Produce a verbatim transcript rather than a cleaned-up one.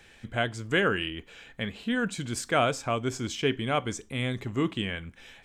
Impacts vary, and here to discuss how this is shaping up is Ann Cavoukian.